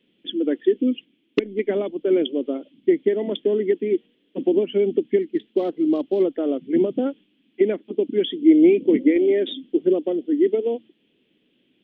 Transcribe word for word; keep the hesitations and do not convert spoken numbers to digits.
μεταξύ τους, παίρνει και καλά αποτελέσματα. Και χαιρόμαστε όλοι γιατί το ποδόσφαιρο είναι το πιο ελκυστικό άθλημα από όλα τα άλλα αθλήματα. Είναι αυτό το οποίο συγκινεί οικογένειες που θέλουν να πάνε στο γήπεδο.